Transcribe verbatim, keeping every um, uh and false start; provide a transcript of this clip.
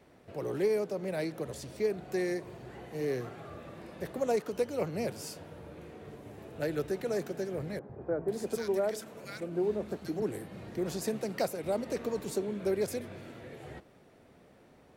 Pololeo también, ahí conocí gente. Eh, es como la discoteca de los nerds. La biblioteca es la discoteca de los nerds. O sea, tiene que ser un lugar donde uno se estimule, que uno se sienta en casa. Realmente es como tu segundo, debería ser